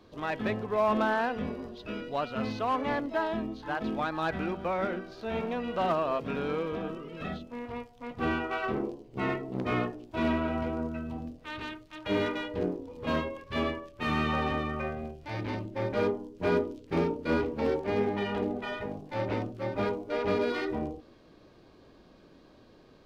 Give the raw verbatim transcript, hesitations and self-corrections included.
My big romance was a song and dance. That's why my bluebirds sing in the blues.